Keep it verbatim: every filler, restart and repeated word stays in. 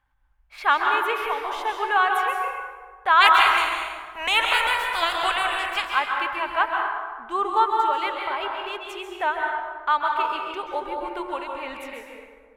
সামনে যে সমস্যাগুলো আছে তার নির্মাণের স্তরগুলোর নিচে আটকে থাকা দুর্গম জলের পাইপ নিয়ে চিন্তা আমাকে একটু অভিভূত করে ফেলছে।